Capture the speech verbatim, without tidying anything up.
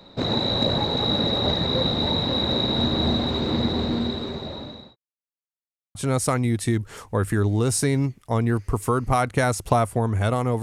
Watching us on YouTube, or if you're listening on your preferred podcast platform, head on over